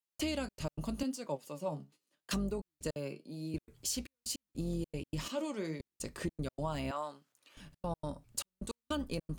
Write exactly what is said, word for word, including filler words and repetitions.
디테일하게 다룬 컨텐츠가 없어서 감독이 이제 이 십이월 십이일에 이 하루를 이제 그린 영화예요. 그래서 전두환이라는